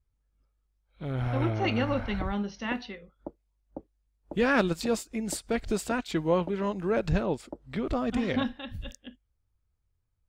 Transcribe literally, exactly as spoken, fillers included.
Uh, so what's that yellow thing around the statue? Yeah, let's just inspect the statue while we're on red health. Good idea.